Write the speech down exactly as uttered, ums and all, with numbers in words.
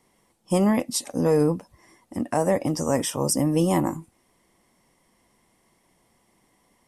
Heinrich Laube, and other intellectuals in Vienna.